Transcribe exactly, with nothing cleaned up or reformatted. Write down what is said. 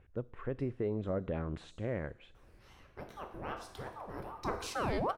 The pretty things are downstairs. I can't register the word induction.